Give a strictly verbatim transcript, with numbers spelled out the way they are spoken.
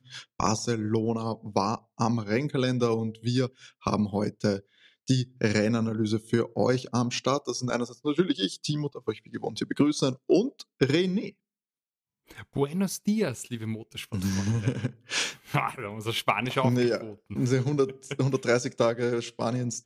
Barcelona war am Rennkalender und wir haben heute die Rennanalyse für euch am Start. Das sind einerseits natürlich ich, Timo, darf euch wie gewohnt hier begrüßen, und René. Buenos dias, liebe Motorsportfreunde. Ah, wir haben unser Spanisch aufgeboten. Ja, unsere hundert, hundertdreißig Tage Spaniens